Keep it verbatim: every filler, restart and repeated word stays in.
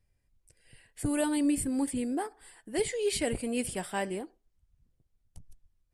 Tura imi temmut yemma, d acu i yi-icerken yid-k a xali?